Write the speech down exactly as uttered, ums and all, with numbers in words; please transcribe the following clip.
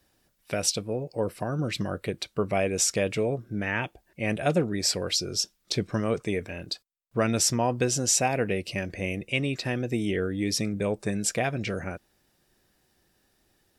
festival, or farmers market to provide a schedule, map, and other resources to promote the event. Run a Small Business Saturday campaign any time of the year using built-in scavenger hunt.